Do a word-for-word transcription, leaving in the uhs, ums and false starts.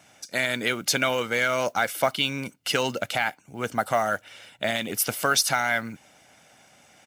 and it to no avail. I fucking killed a cat with my car, and it's the first time